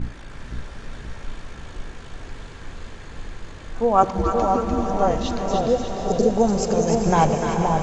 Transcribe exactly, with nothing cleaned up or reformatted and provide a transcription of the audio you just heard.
Фу, откуда ты знаешь, что тебе по-другому сказать надо.